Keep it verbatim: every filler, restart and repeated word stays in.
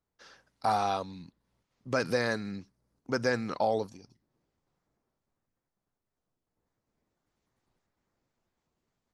Um, but then, but then all of the other